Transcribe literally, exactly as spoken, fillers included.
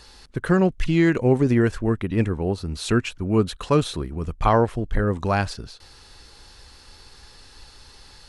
The colonel peered over the earthwork at intervals and searched the woods closely with a powerful pair of glasses.